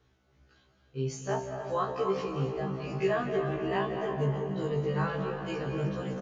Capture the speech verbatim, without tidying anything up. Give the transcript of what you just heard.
Essa fu anche definita "il grande bollante del mondo letterario dei lavoratori